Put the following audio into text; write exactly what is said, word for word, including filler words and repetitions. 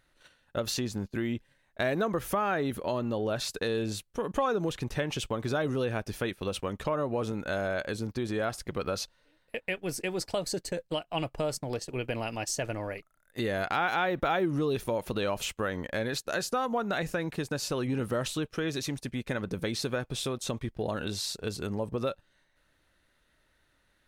of season three. Uh, number five on the list is pr- probably the most contentious one, because I really had to fight for this one. Connor wasn't uh, as enthusiastic about this. It, it was it was closer to, like, on a personal list, it would have been like my seven or eight. Yeah, I, I, I really fought for The Offspring, and it's it's not one that I think is necessarily universally praised. It seems to be kind of a divisive episode. Some people aren't as, as in love with it.